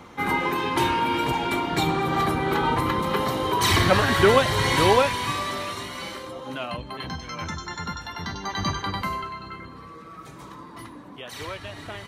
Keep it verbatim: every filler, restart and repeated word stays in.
Come on, do it, do it. No, didn't do it. Yeah, do it next time.